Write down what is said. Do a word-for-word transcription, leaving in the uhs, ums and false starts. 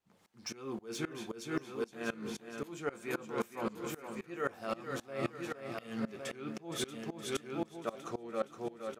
Drill Wizard, Wizard, um, those are available from, from Peter Helmsley in the Toolpost, toolpost dot co dot co dot